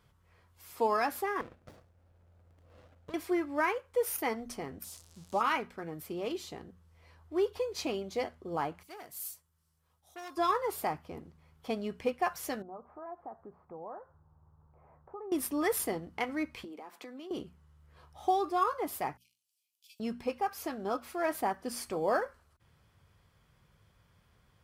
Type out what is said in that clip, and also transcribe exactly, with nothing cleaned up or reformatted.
For a sentence. If we write the sentence by pronunciation, we can change it like this. Hold on a second. Can you pick up some milk for us at the store? Please listen and repeat after me. Hold on a second. Can you pick up some milk for us at the store?